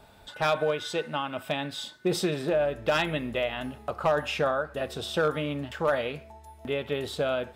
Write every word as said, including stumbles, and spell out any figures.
Cowboy sitting on a fence. This is uh, Diamond Dan, a card shark. That's a serving tray. It is uh,